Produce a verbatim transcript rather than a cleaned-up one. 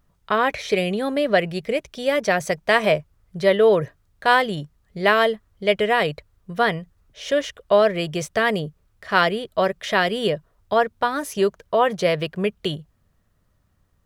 आठ श्रेणियों में वर्गीकृत किया जा सकता है जलोढ़, काली, लाल लेटराइट, वन, शुष्क और रेगिस्तानी, खारी और क्षारीय और पाँस युक्त और जैविक मिट्टी।